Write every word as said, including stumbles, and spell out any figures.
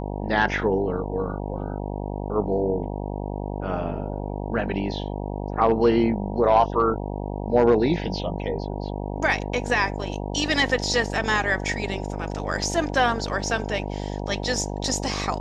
natural or, or, or herbal uh, remedies probably would offer more relief in some cases. Right, exactly. Even if it's just a matter of treating some of the worst symptoms or something, like just just to help.